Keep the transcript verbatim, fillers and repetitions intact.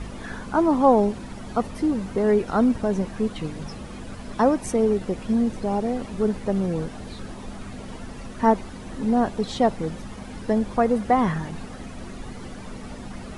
On the whole, of two very unpleasant creatures, I would say that the king's daughter would have been the worst, had not the shepherds been quite as bad.